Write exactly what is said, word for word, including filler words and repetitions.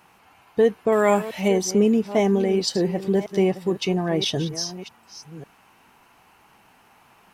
Bidborough has many families who have lived there for generations.